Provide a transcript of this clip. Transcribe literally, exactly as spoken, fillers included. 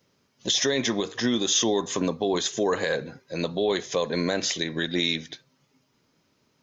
The stranger withdrew the sword from the boy's forehead, and the boy felt immensely relieved.